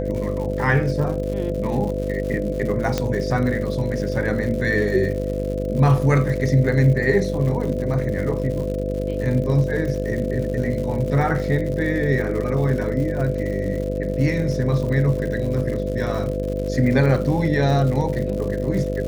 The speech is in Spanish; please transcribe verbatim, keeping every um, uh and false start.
uno no calza, ¿no? Que, que los lazos de sangre no son necesariamente más fuertes que simplemente eso, ¿no? El tema genealógico. Sí. Entonces, el, el, el encontrar gente a lo largo de la vida que, que piense más o menos, que tenga una filosofía similar a la tuya, ¿no? Que lo que tú dices, que